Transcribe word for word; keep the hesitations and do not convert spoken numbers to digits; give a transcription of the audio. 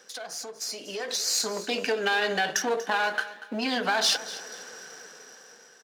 Assoziiert zum regionalen Naturpark Mielwasch.